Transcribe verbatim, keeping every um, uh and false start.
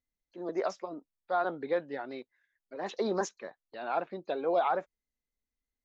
الكلمه دي اصلا فعلا بجد يعني ملهاش اي ماسكه. يعني عارف انت اللي هو عارف